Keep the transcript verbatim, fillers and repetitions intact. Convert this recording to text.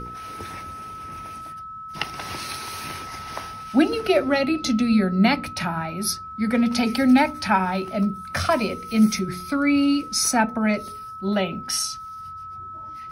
When you get ready to do your neckties, you're going to take your necktie and cut it into three separate lengths.